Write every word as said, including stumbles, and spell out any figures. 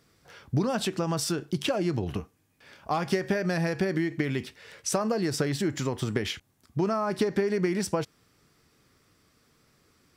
Bunu açıklaması iki ayı buldu. A K P M H P Büyük Birlik. Sandalye sayısı üç yüz otuz beş. Buna A K P'li Meclis Baş